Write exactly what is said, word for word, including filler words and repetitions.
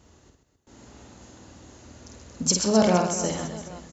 дефлорация